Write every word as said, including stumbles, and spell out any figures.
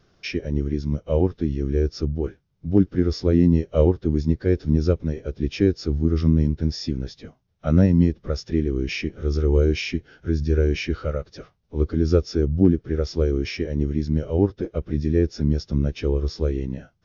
аневризмы аорты является боль. Боль при расслоении аорты возникает внезапно и отличается выраженной интенсивностью. Она имеет простреливающий, разрывающий, раздирающий характер. Локализация боли при расслаивающей аневризме аорты определяется местом начала расслоения.